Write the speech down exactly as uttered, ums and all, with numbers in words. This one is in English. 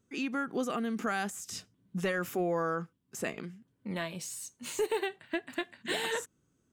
Ebert was unimpressed. Therefore, same. Nice. Yes.